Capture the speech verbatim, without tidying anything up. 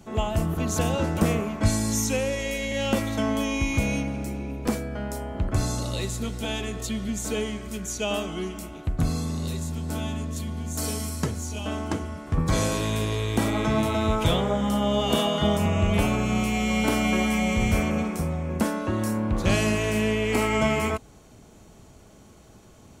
Life is okay, say up to me. It's no better to be safe than sorry. It's no better to be safe than sorry. Take on me. Take